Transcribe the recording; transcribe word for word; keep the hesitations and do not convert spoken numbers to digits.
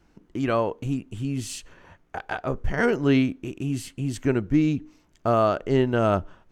you know, he he's uh, apparently he's he's going to be uh, in uh,